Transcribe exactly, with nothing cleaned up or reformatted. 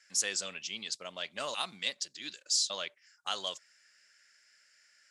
and say Zone of Genius, but I'm like, no, I'm meant to do this. So like, I love